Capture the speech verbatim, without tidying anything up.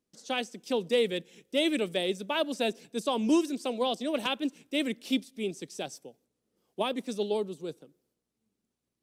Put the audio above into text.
tries to kill David. David evades. The Bible says that Saul moves him somewhere else. You know what happens? David keeps being successful. Why? Because the Lord was with him.